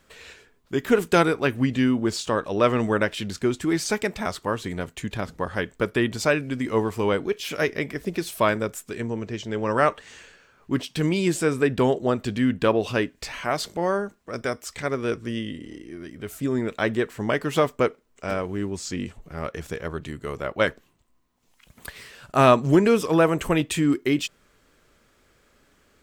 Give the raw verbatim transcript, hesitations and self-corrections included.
They could have done it like we do with Start eleven, where it actually just goes to a second taskbar, so you can have two taskbar height. But they decided to do the overflow way, which I, I think is fine. That's the implementation they want to route, which to me says they don't want to do double height taskbar. That's kind of the the, the feeling that I get from Microsoft, but uh, we will see uh, if they ever do go that way. Um, Windows eleven twenty-two H